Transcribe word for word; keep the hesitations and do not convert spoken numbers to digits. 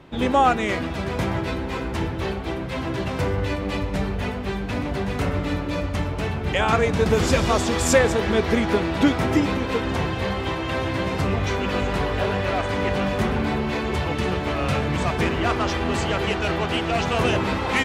Limoni. E arritë të gjitha sukseset me dritën dy titujt të Musafiri, ja tash kundësia tjetër godita është edhe